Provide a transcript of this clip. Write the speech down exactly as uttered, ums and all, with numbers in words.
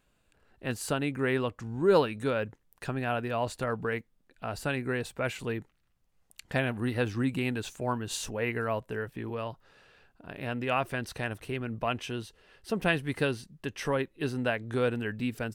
And Sonny Gray looked really good coming out of the All-Star break. Uh, Sonny Gray especially kind of re- has regained his form, his swagger out there, if you will. Uh, and the offense kind of came in bunches, sometimes because Detroit isn't that good and their defense